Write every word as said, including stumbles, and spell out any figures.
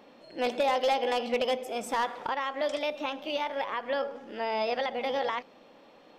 मिलते हैं अगले नेक्स्ट वीडियो के साथ। और आप लोग के लिए थैंक यू यार, आप लोग ये वाला वीडियो को लास्ट